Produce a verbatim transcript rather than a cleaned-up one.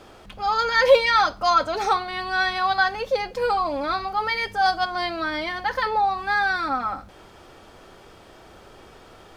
แล้วเวลาที่อยากกอดจะทำยังไงเวลาที่คิดถึงอ่ะมันก็ไม่ได้เจอกันเลยไหมอ่ะได้แค่มองหน้า